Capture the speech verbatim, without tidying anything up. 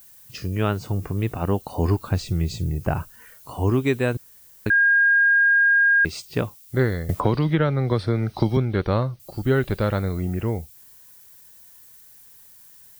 중요한 성품이 바로 거룩하심이십니다. 거룩에 대한 계시죠? 네, 거룩이라는 것은 구분되다, 구별되다라는 의미로